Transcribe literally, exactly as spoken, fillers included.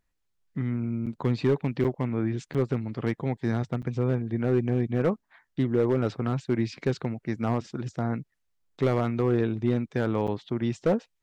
Mm, coincido contigo cuando dices que los de Monterrey como que nada están pensando en el dinero, dinero, dinero, y luego en las zonas turísticas como que nada más le están clavando el diente a los turistas